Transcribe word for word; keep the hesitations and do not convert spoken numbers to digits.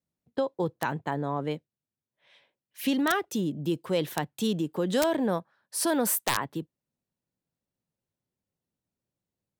ottantanove. Filmati di quel fatidico giorno sono stati